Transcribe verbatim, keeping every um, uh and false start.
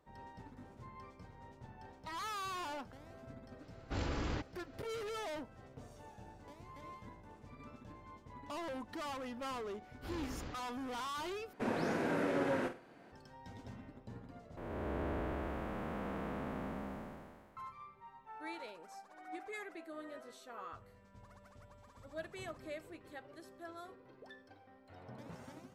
¡Ah! ¡Pepino! Oh, golly molly, he's alive? Greetings. You appear to be going into shock. Would it be okay if we kept this pillow?